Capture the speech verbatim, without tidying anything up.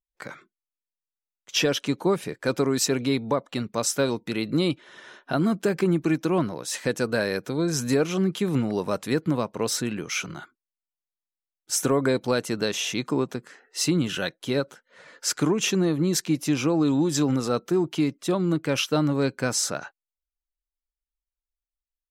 К чашке кофе, которую Сергей Бабкин поставил перед ней, она так и не притронулась, хотя до этого сдержанно кивнула в ответ на вопрос Илюшина. Строгое платье до щиколоток, синий жакет, скрученная в низкий тяжелый узел на затылке темно-каштановая коса.